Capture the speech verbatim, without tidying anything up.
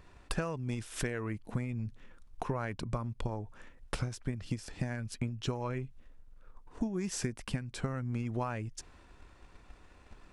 "Tell me, Fairy Queen," cried Bumpo, clasping his hands in joy, "who is it can turn me white?"